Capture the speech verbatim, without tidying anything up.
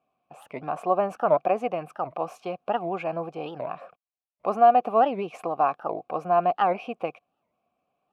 keď má Slovensko na prezidentskom poste prvú ženu v dejinách. Poznáme tvorivých Slovákov, poznáme architekt.